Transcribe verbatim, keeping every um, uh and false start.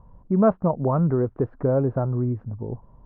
You must not wonder if this girl is unreasonable.